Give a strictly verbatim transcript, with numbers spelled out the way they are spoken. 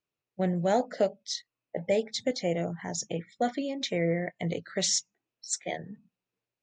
When well cooked, a baked potato has a fluffy interior and a crisp skin.